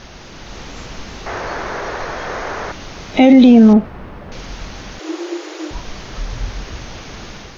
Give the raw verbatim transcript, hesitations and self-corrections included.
Эллину.